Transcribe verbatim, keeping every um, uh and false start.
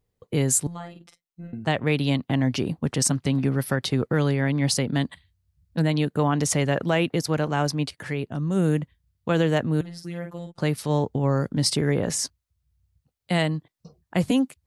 is light, that radiant energy, which is something you refer to earlier in your statement. And then you go on to say that light is what allows me to create a mood, whether that mood is lyrical, playful, or mysterious. And I think